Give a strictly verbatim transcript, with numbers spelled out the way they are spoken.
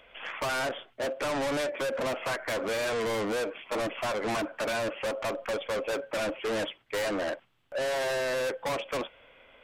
faz, então o neto é trançar cabelo, é trançar uma trança para depois fazer trancinhas pequenas. É, construção